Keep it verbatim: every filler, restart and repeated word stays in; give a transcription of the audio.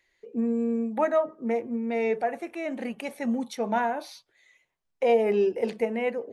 Mm, bueno, me me parece que enriquece mucho más el el tener